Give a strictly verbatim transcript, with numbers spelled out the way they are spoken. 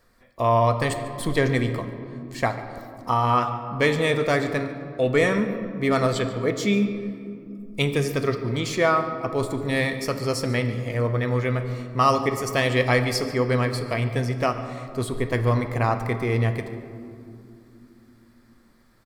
o, ten súťažný výkon však. A bežne je to tak, že ten objem býva na začiatku väčší, intenzita trošku nižšia a postupne sa to zase mení, hej, lebo nemôžeme, málo kedy sa stane, že aj vysoký objem, aj vysoká intenzita, to sú keď tak veľmi krátke tie nejaké